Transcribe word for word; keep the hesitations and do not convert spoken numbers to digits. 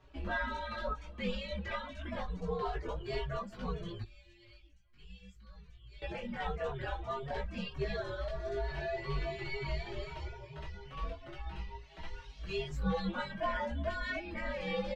Tiếng trống trong mùa rộn ràng đón xuân, ngày nào trong lòng con hết thì chơi. Vì xuân mang đến nơi này